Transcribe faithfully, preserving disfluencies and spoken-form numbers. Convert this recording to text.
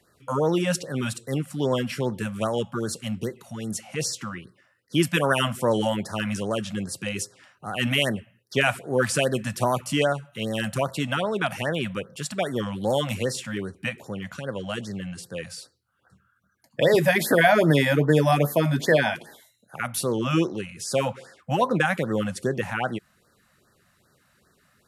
earliest and most influential developers in Bitcoin's history. He's been around for a long time. He's a legend in the space. Uh, and man, Jeff, we're excited to talk to you and talk to you not only about Hemi, but just about your long history with Bitcoin. You're kind of a legend in the space. Hey, thanks for having me. It'll be a lot of fun to chat. Absolutely. So welcome back, everyone. It's good to have you.